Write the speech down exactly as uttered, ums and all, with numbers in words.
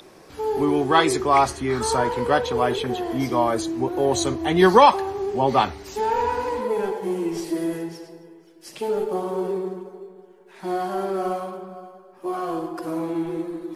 We will raise a glass to you and say congratulations, you guys were awesome and you rock. Well done. Welcome.